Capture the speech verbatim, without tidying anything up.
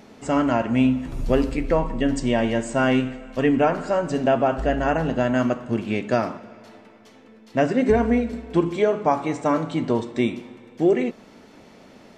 Pakistan army, world की top agency I S I और इमरान खान जिंदाबाद का नारा लगाना मत भूलिएगा। नाज़रीन गिरामी, तुर्की और पाकिस्तान की दोस्ती पूरी